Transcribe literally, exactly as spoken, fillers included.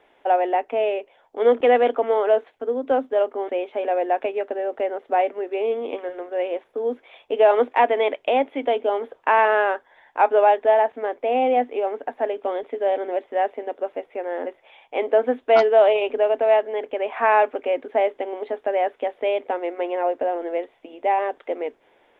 La verdad que uno quiere ver como los frutos de lo que uno echa y la verdad que yo creo que nos va a ir muy bien en el nombre de Jesús y que vamos a tener éxito y que vamos a aprobar todas las materias y vamos a salir con éxito de la universidad siendo profesionales. Entonces, Pedro, eh, creo que te voy a tener que dejar porque tú sabes, tengo muchas tareas que hacer, también mañana voy para la universidad, que me